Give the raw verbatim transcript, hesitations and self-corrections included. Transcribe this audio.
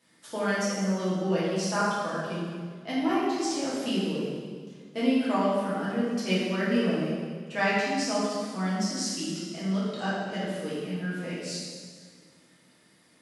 Florence and the little boy, he stopped barking and wagged his tail feebly. Then he crawled from under the table where he lay, dragged himself to Florence's feet, and looked up pitifully in her face.